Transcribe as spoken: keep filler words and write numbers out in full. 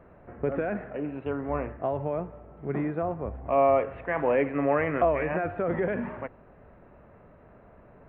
What's that? I use this every morning. Olive oil? What do you use olive oil for? Uh, scramble eggs in the morning. Oh, isn't that so good?